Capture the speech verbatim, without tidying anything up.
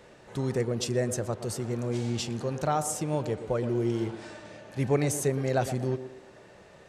Fortuite coincidenze ha fatto sì che noi ci incontrassimo, che poi lui riponesse in me la fiducia.